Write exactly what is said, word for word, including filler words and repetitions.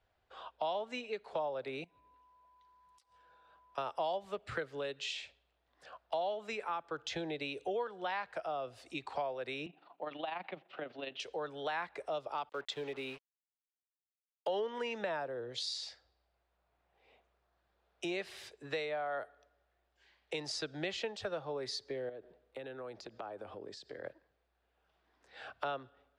all the equality, uh, all the privilege, all the opportunity or lack of equality or lack of privilege or lack of opportunity only matters if they are in submission to the Holy Spirit and anointed by the Holy Spirit. Um,